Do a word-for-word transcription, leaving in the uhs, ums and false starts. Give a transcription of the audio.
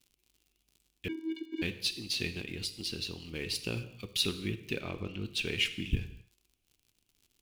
Er wurde bereits in seiner ersten Saison Meister, absolvierte aber nur zwei Spiele.